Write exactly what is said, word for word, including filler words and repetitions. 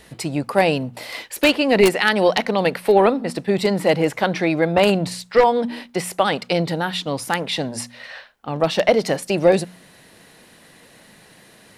to Ukraine. Speaking at his annual economic forum, Mister Putin said his country remained strong despite international sanctions. Our Russia editor, Steve Rosen.